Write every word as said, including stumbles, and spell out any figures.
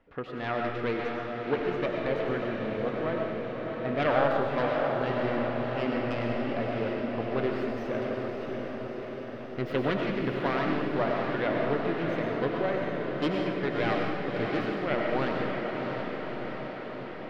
personality traits, what does that best version of me look like? And that'll also help blend in hand in hand with the idea of what is success look like to you. And so once you can define and reflect and figure out what do these things look like, then you can figure out, okay, this is where I want to get.